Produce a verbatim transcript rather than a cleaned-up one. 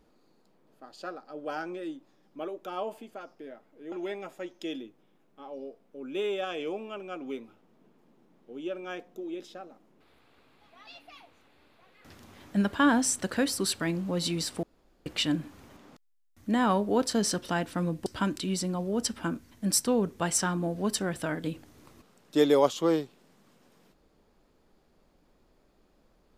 Fasala awange i malo ka ofi fa pea e luenga fai kele a o o lea e onga nga luenga o ia nga e ku ia sala. In the past, the coastal spring was used for protection. Now, water is supplied from a pumped using a water pump installed by Samoa Water Authority.